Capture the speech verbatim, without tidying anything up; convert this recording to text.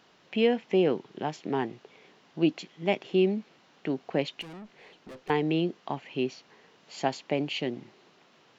Pierre failed last month, which led him to question the timing of his suspension.